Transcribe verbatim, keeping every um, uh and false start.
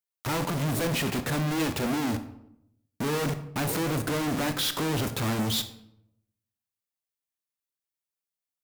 How could you venture to come near to me? Lord, I thought of going back scores of times.